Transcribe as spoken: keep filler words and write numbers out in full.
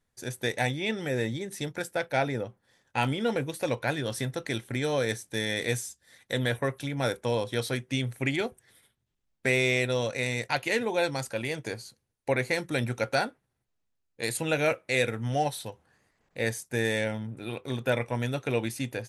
Este, allí en Medellín siempre está cálido. A mí no me gusta lo cálido. Siento que el frío, este, es el mejor clima de todos. Yo soy team frío, pero eh, aquí hay lugares más calientes. Por ejemplo, en Yucatán es un lugar hermoso. Este, lo- lo- te recomiendo que lo visites.